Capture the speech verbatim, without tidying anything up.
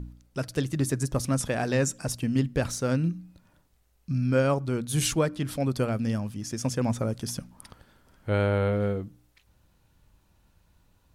la totalité de ces dix personnes-là seraient à l'aise à ce que mille personnes meurent de, du choix qu'ils font de te ramener en vie? C'est essentiellement ça la question. Euh...